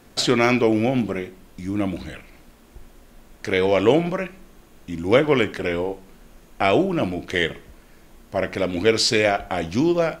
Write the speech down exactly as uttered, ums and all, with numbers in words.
Creando a un hombre y una mujer. Creó al hombre y luego le creó a una mujer para que la mujer sea ayuda